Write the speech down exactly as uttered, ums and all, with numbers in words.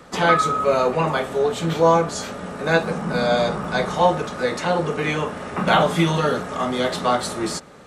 Tags of uh, one of my Fullerton vlogs, and that uh, I called the, I titled the video Battlefield Earth on the Xbox three sixty.